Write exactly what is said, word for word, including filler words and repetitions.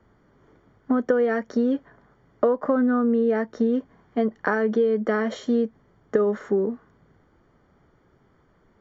motoyaki, okonomiyaki, and Agedashi Dofu.